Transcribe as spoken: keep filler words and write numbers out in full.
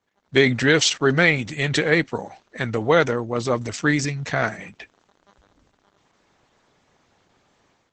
Big drifts remained into April, and the weather was of the freezing kind.